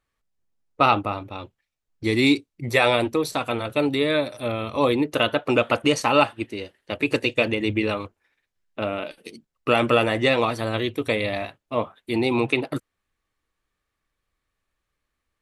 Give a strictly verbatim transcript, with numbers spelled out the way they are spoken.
Paham, paham, paham. Jadi jangan tuh seakan-akan dia, eh, oh ini ternyata pendapat dia salah gitu ya. Tapi ketika dia dibilang eh, pelan-pelan aja nggak usah lari itu kayak, oh ini mungkin